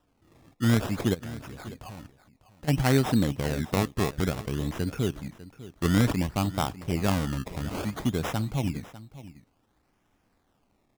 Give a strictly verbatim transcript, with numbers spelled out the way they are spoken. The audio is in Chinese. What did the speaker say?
因为失去了自己很痛，但它又是每个人都躲不了的人生课题。有没有什么方法可以让我们从失去的伤痛里